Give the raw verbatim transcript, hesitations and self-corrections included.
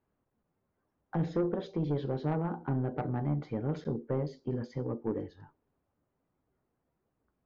El seu prestigi es basava en la permanència del seu pes i la seua puresa.